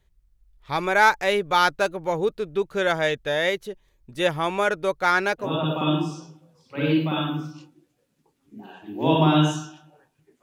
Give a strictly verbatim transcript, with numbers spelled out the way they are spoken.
हमरा एहि बातक बहुत दुख रहैत अछि जे हमर दोकानक